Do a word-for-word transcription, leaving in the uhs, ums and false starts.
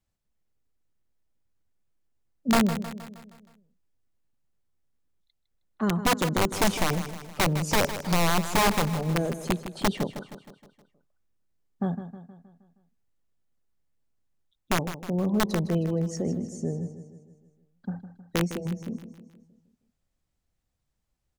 嗯。啊，花卷这个气球，粉色和沙粉红的气气球，嗯，有，我们会准备一位摄影师，嗯，随行行。